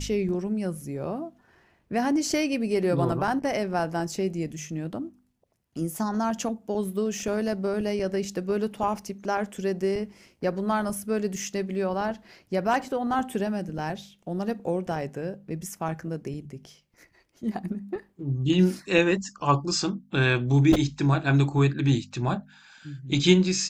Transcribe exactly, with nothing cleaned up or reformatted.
şey yorum yazıyor. Ve hani şey gibi geliyor bana, Doğru. ben de evvelden şey diye düşünüyordum. İnsanlar çok bozdu, şöyle böyle ya da işte böyle tuhaf tipler türedi. Ya bunlar nasıl böyle düşünebiliyorlar? Ya belki de onlar türemediler. Onlar hep oradaydı ve biz farkında değildik. Yani. Benim, evet haklısın. Ee, bu bir ihtimal, hem de kuvvetli bir ihtimal. Hı hı. İkincisi